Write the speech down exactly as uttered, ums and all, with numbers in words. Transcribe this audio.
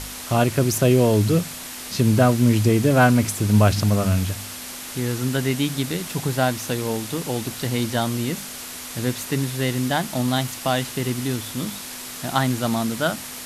Harika bir sayı oldu. Şimdiden bu müjdeyi de vermek istedim başlamadan önce. Yağız'ın da dediği gibi çok özel bir sayı oldu. Oldukça heyecanlıyız. Web sitemiz üzerinden online sipariş verebiliyorsunuz. Aynı zamanda da